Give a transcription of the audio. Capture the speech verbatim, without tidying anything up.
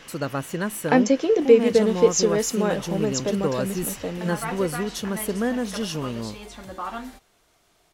da vacinação, I'm taking the baby benefits to rest more at home and spend more time with my family. Nas duas últimas semanas de junho.